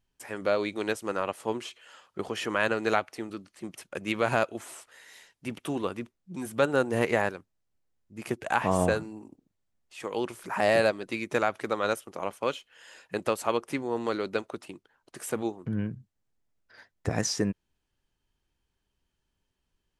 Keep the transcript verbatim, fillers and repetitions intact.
نزحم بقى ويجوا ناس ما نعرفهمش ويخشوا معانا ونلعب تيم ضد تيم، بتبقى دي بقى اوف. دي بطولة، دي بالنسبة لنا نهائي عالم. دي كانت اه. احسن شعور في الحياة لما تيجي تلعب كده مع ناس ما تعرفهاش، انت واصحابك تيم وهم اللي قدامكوا تيم وتكسبوهم. مم. تحس ان